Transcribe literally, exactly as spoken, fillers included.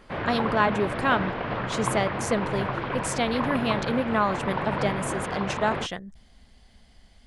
"I am glad you have come," she said simply, extending her hand in acknowledgement of Dennis's introduction.